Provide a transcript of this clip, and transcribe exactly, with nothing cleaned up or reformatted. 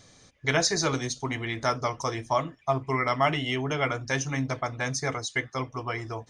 Gràcies a la disponibilitat del codi font, el programari lliure garanteix una independència respecte al proveïdor.